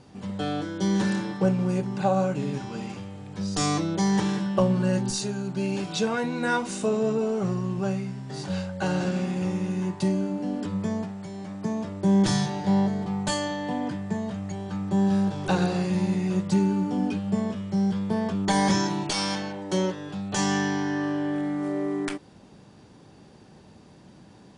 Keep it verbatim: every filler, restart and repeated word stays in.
when we parted ways, only to be joined now for always. I do. I do.